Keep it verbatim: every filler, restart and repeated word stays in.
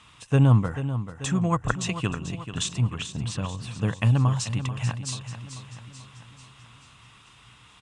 To the number, two more particularly distinguished themselves for their animosity to cats.